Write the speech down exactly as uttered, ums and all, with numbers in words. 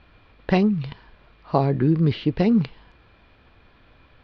Peng, har du mykje peng?